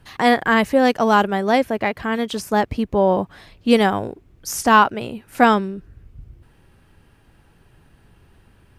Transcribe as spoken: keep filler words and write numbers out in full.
And I feel like a lot of my life, like I kind of just let people, you know, stop me from